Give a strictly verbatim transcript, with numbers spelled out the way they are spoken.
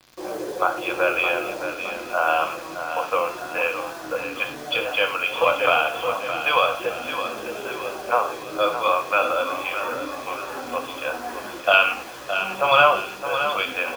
Machiavellian um, authoritative, just, just generally quite bad. Do I? Do I? No. Oh, well, no, that was you. Um, um, someone else, someone else tweeted in